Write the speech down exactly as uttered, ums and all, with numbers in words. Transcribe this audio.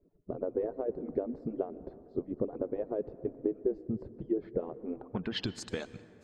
von einer Mehrheit im ganzen Land sowie von einer Mehrheit in mindestens vier Staaten unterstützt werden.